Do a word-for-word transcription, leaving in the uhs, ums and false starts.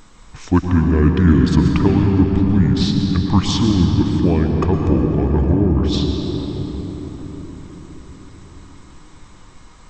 afflicting ideas of telling the police and pursuing the flying couple on a horse.